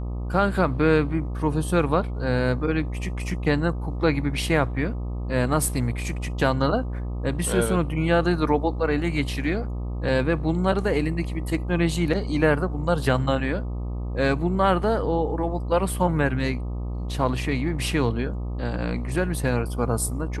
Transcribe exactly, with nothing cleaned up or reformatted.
Kanka böyle bir profesör var. Ee, böyle küçük küçük kendine kukla gibi bir şey yapıyor. Ee, nasıl diyeyim, küçük küçük canlılar. Ee, bir süre Evet. sonra dünyada da robotlar ele geçiriyor. Ee, ve bunları da elindeki bir teknolojiyle ileride bunlar canlanıyor. Ee, bunlar da o robotlara son vermeye çalışıyor gibi bir şey oluyor. Ee, güzel bir senaryosu var aslında. Çok